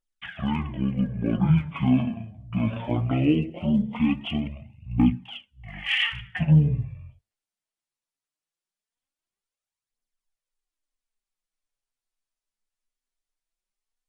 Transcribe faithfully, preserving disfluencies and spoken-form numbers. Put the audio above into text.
Strengelde Marieke de garnaalkroketten met de citroen.